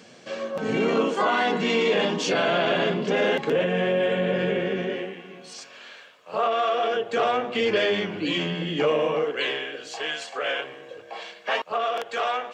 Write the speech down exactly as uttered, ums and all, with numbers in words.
You'll find the enchanted place. A donkey named Eeyore is his friend. A donkey